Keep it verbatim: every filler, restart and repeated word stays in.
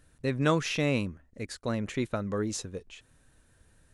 "They've no shame," exclaimed Trifon Borissovich.